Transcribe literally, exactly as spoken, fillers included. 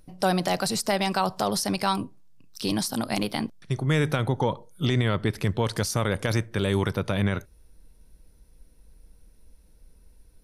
toimintaekosysteemien kautta ollut se, mikä on kiinnostanut eniten. Niin kun mietitään koko Linjoja pitkin podcast-sarja käsittelee juuri tätä energiaa.